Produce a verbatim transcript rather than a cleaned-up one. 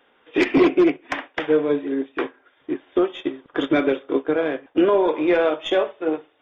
Туда возили всех из Сочи, из Краснодарского края. Но я общался